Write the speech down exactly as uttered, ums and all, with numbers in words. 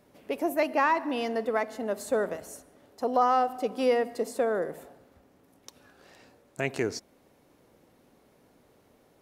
because they guide me in the direction of service, to love, to give, to serve. Thank you.